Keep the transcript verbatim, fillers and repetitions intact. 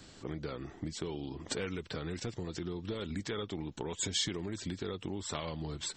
მიდან მიწვეულ მწერლებთან ერთად მონაწილეობდა ლიტერატურულ პროცესში, რომელიც ლიტერატურულ საღამოებს